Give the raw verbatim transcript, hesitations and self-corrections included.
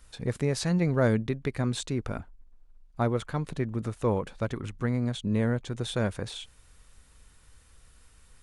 If the ascending road did become steeper, I was comforted with the thought that it was bringing us nearer to the surface.